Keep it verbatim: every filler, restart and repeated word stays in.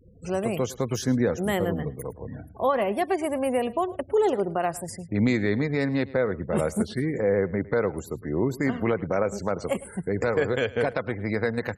Δηλαδή. Το, το, το συνδυάσουμε ναι, ναι, ναι. τον τρόπο. Ναι. Ωραία, για πες για τη Μύδια λοιπόν. Ε, πούλα λίγο την παράσταση. Η Μύδια, η Μύδια είναι μια υπέροχη παράσταση ε, με υπέροχους ηθοποιούς. Πούλα την παράσταση, μ' άρεσε αυτό. Καταπληκτική, θα είναι μια